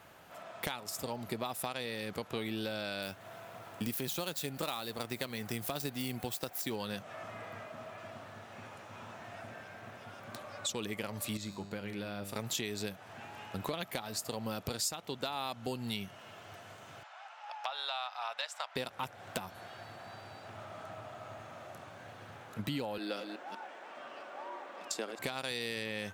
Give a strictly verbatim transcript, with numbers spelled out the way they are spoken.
Karlstrom, che va a fare proprio il, il difensore centrale praticamente in fase di impostazione. Sole gran fisico per il francese. Ancora Karlstrom pressato da Bonny. La palla a destra per Atta. Biol a cercare